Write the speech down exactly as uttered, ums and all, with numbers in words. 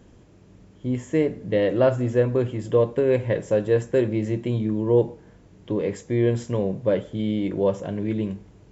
he said that last December his daughter had suggested visiting Europe to experience snow but he was unwilling